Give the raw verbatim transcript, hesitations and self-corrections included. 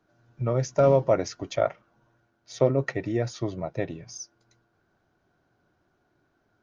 No estaba para escuchar, sólo quería sus materias.